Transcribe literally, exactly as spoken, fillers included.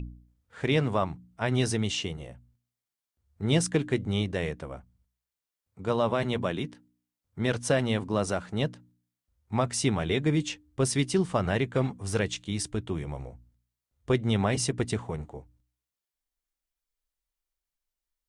Хрен вам, а не замещение. Несколько дней до этого. Голова не болит? Мерцания в глазах нет? Максим Олегович посветил фонариком в зрачки испытуемому. Поднимайся потихоньку.